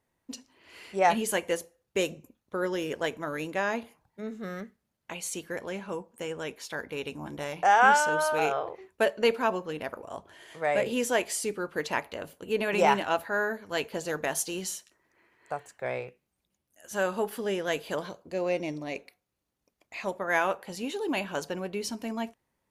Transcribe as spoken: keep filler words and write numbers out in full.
Yeah. And he's like this big, burly, like Marine guy. Mm-hmm. I secretly hope they like start dating one day. Oh. He's so sweet. But they probably never will. Right. But he's like super protective. You know what I yeah. mean? Of her, like, because they're besties. That's great. So hopefully, like, he'll go in and like help her out. Because usually my husband would do something like